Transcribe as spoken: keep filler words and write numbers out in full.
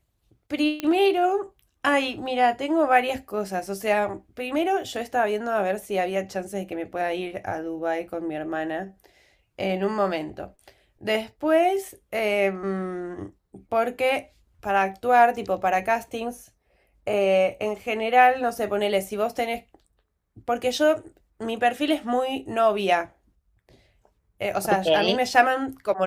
Primero, ay, mira, tengo varias cosas. O sea, primero yo estaba viendo a ver si había chances de que me pueda ir a Dubái con mi hermana en un momento. Después, em, porque para actuar, tipo para castings, eh, en general, no sé, ponele, si vos tenés, porque yo, mi perfil es muy novia. Eh, o sea, Ok, a mí me llaman como